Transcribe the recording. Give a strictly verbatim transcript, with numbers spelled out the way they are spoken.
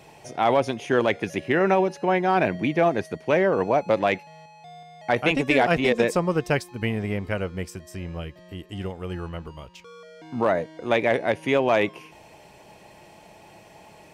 I wasn't sure, like, does the hero know what's going on and we don't as the player or what? But, like, I think, I think the that, idea I think that, that some of the text at the beginning of the game kind of makes it seem like you don't really remember much. Right. Like, I, I feel like